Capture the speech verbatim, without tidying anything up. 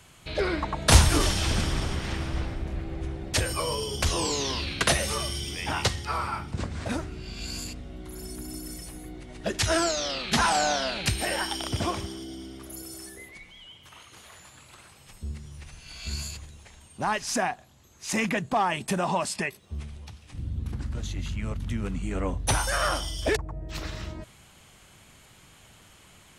That's it. Say goodbye to the hostage. This is your doing, hero.